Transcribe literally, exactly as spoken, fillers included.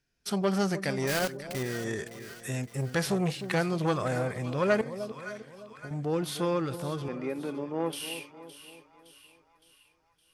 Son bolsas de calidad que en, en pesos mexicanos, bueno, en, en dólares, un bolso lo estamos vendiendo en unos